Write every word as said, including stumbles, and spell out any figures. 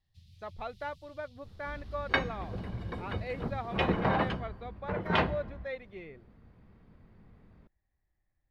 सफलतापूर्वक भुगतान कऽ देलहुँ आ एहिसँ हमर हृदय पर सँ बड़का बोझ उतरि गेल।